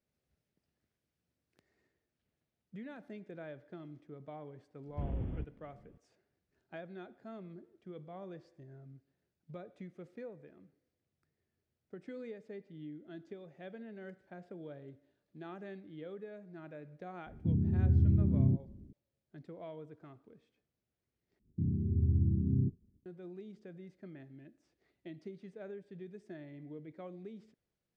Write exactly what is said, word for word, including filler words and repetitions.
Do not think that I have come to abolish the law or the prophets. I have not come to abolish them, but to fulfill them. For truly I say to you, until heaven and earth pass away, not an iota, not a dot will pass from the law until all is accomplished. The least of these commandments, and teaches others to do the same, will be called least